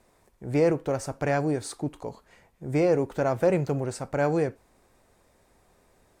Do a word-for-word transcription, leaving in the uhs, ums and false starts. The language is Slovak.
Vieru, ktorá sa prejavuje v skutkoch. Vieru, ktorá verím tomu, že sa prejavuje